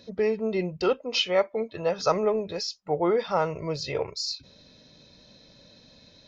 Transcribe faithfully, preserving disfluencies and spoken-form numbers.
bilden den dritten Schwerpunkt in der Sammlung des Brøhan-Museums.